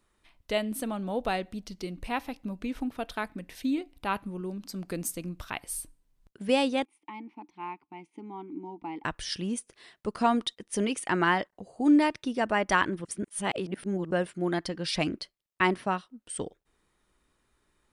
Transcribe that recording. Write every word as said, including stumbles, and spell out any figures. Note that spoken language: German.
Denn Simon Mobile bietet den perfekten Mobilfunkvertrag mit viel Datenvolumen zum günstigen Preis. Wer jetzt einen Vertrag bei Simon Mobile abschließt, bekommt zunächst einmal hundert Gigabyte Datenvolumen zwölf Monate geschenkt. Einfach so.